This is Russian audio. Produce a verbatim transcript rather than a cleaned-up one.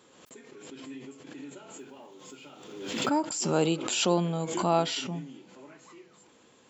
как сварить пшенную кашу